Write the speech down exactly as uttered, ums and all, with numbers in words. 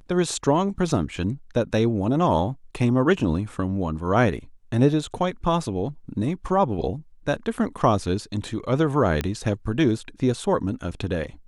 there is strong presumption that they one and all came originally from one variety, and it is quite possible, nay probable, that different crosses into other varieties have produced the assortment of today.